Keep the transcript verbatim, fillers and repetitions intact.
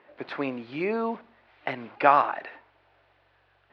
between you and God.